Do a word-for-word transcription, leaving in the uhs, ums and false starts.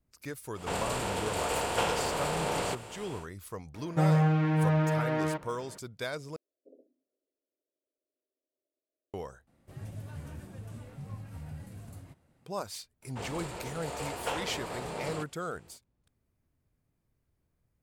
Gift for the mom in your life with a stunning piece of jewelry from Blue Nile. From timeless pearls to dazzling. Plus, enjoy guaranteed free shipping and returns.